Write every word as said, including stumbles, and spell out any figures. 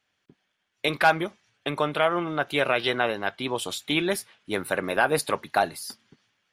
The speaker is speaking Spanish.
En cambio, encontraron una tierra llena de nativos hostiles y enfermedades tropicales.